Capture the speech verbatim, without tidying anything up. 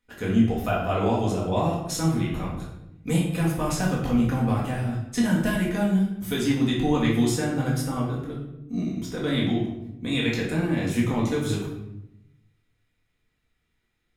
reconnu pour faire valoir vos avoirs sans vous les prendre. Mais quand vous pensez à votre premier compte bancaire, tu sais, dans le temps à l'école, là, vous faisiez vos dépôts avec vos cents dans la petite enveloppe. Là. Mmh, c'était bien beau. Mais avec le temps, ce vieux compte-là vous a